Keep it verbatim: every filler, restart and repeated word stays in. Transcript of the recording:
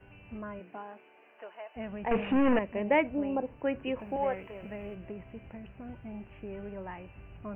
Афина, когда день морской пехоты?